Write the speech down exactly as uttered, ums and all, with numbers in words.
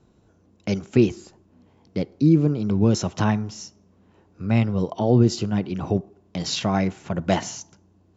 and faith that even in the worst of times, men will always unite in hope and strive for the best.